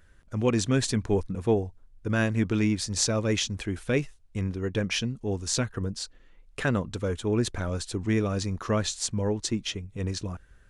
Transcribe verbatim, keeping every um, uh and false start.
And what is most important of all, the man who believes in salvation through faith in the redemption or the sacraments cannot devote all his powers to realizing Christ's moral teaching in his life.